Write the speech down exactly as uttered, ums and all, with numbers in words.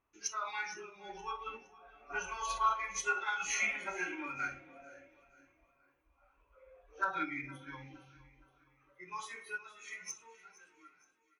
Está mais do uma ou outro, mas não se podem tratar os filhos da mesma maneira. Já dormimos, Deus. E nós temos a nossos filhos todos.